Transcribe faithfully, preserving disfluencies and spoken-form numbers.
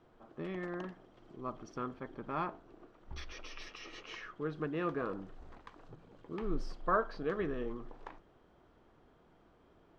There. Love the sound effect of that. Where's my nail gun? Ooh, sparks and everything.